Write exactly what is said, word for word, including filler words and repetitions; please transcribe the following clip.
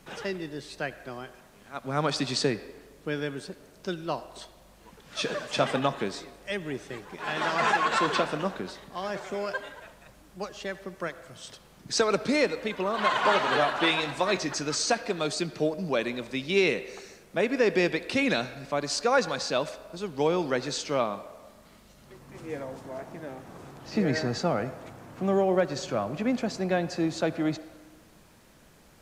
Attended a stag night. How, how much did you see? Where there was the lot. Ch chuff and knockers? Everything. And I saw chuff and knockers? I thought, what she had for breakfast? So it appeared that people aren't that bothered about being invited to the second most important wedding of the year. Maybe they'd be a bit keener if I disguised myself as a royal registrar. Excuse me, sir, sorry. From the royal registrar, would you be interested in going to Sophie Rees